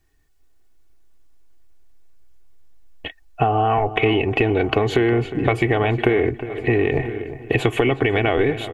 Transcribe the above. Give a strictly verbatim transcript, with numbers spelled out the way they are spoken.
Ah, ok, entiendo. Entonces, básicamente, eh, eso fue la primera vez